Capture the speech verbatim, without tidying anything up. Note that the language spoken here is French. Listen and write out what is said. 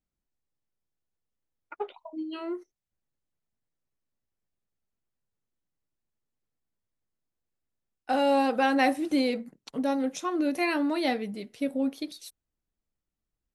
Oh, trop mignon. Euh, bah, on a vu des... Dans notre chambre d'hôtel, à un moment, il y avait des perroquets qui...